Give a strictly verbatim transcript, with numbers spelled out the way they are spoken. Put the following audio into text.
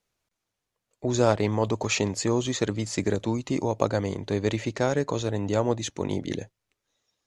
Usare in modo coscienzioso i servizi gratuiti o a pagamento e verificare cosa rendiamo disponibile.